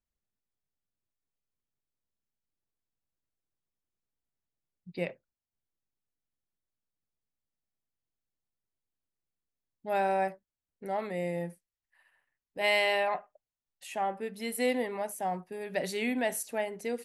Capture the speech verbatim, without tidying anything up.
Ok. Ouais, ouais, ouais. Non, mais ben, je suis un peu biaisée, mais moi, c'est un peu. Bah, j'ai eu ma citoyenneté au